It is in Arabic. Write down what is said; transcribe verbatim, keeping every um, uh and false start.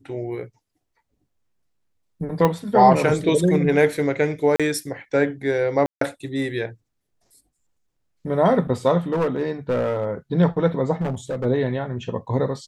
و... انت لو بصيت فيها من وعشان تسكن مستقبليا. هناك في مكان كويس محتاج آه، مبلغ كبير يعني. ما انا عارف، بس عارف اللي هو الايه، انت الدنيا كلها تبقى زحمه مستقبليا يعني، مش هيبقى القاهره بس.